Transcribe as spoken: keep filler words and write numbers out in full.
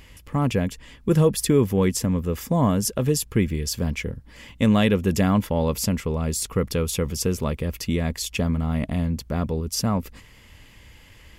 project with hopes to avoid some of the flaws of his previous venture. In light of the downfall of centralized crypto services like F T X, Gemini, and Babel itself,